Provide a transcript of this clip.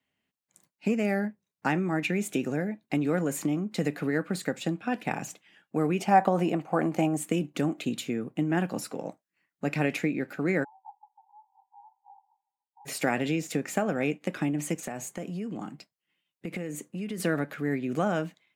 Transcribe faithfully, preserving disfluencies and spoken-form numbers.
Hey there, I'm Marjorie Stiegler, and you're listening to the Career Prescription Podcast, where we tackle the important things they don't teach you in medical school, like how to treat your career, strategies to accelerate the kind of success that you want. Because you deserve a career you love,